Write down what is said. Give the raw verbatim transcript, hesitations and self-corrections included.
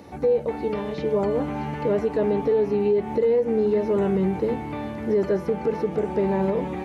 de Okinawa, Chihuahua, que básicamente los divide tres millas solamente, o sea, está súper súper pegado.